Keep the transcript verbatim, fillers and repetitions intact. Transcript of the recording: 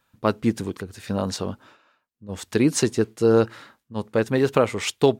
подпитывают как-то финансово. Но в тридцать это... Ну, вот поэтому я тебя спрашиваю, что